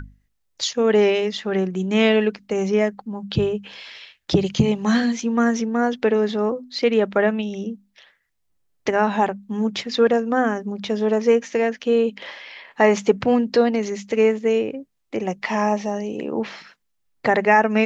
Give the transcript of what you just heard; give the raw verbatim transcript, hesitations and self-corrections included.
sobre, sobre el dinero, lo que te decía, como que quiere que dé más y más y más, pero eso sería para mí trabajar muchas horas más, muchas horas extras que a este punto, en ese estrés de, de la casa, de uf, cargarme